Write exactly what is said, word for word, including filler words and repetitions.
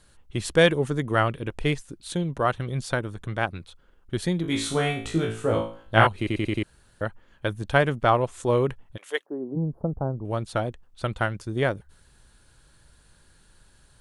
He sped over the ground at a pace that soon brought him in sight of the combatants, who seemed to be swaying to and fro, now he as the tide of battle flowed, and victory leaned sometimes to one side, sometimes to the other.